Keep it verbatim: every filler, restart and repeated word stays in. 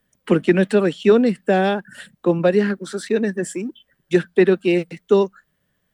porque nuestra región está con varias acusaciones de sí. Yo espero que esto